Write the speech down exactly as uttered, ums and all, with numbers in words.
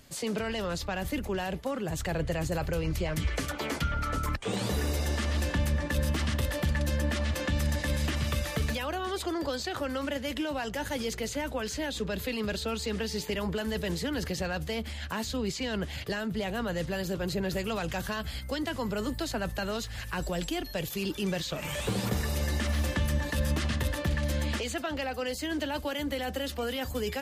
sin problemas para circular por las carreteras de la provincia. Con un consejo en nombre de Global Caja, y es que sea cual sea su perfil inversor, siempre existirá un plan de pensiones que se adapte a su visión. La amplia gama de planes de pensiones de Global Caja cuenta con productos adaptados a cualquier perfil inversor. Y sepan que la conexión entre la cuarenta y la tres podría adjudicar